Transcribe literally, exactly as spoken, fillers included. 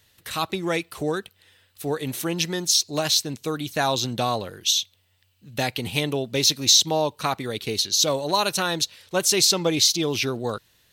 copyright court for infringements less than thirty thousand dollars that can handle basically small copyright cases. So a lot of times, let's say somebody steals your work.